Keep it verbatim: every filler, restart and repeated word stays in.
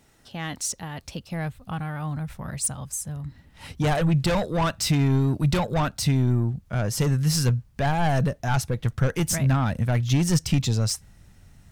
can't uh, take care of on our own or for ourselves. So yeah, and we don't want to we don't want to uh, say that this is a bad aspect of prayer. It's right. not. In fact, Jesus teaches us